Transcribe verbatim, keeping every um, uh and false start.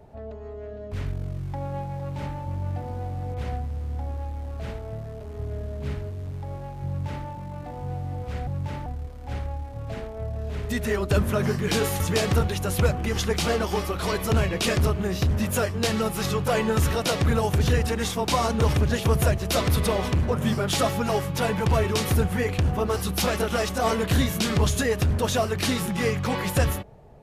Die D und M-Flagge gehisst, wir ändern nicht, das Rap-Game schlägt Wellen nach unser Kreuz, nein, er kentert nicht. Die Zeiten ändern sich und deine ist grad abgelaufen. Ich rede nicht vor Bahnen, doch für dich wird Zeit jetzt abzutauchen. Und wie beim Staffellaufen teilen wir beide uns den Weg, weil man zu zweit halt leichter alle Krisen übersteht. Durch alle Krisen gehen, guck ich setzen